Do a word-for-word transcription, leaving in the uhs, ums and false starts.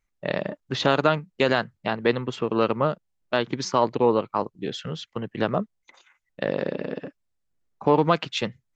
Ee, dışarıdan gelen yani benim bu sorularımı belki bir saldırı olarak algılıyorsunuz. Bunu bilemem. Ee, korumak için.